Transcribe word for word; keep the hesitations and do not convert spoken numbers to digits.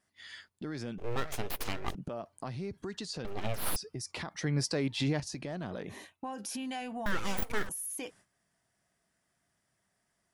There isn't. But I hear Bridgerton is capturing the stage yet again, Ali. Well, do you know what? I've got six...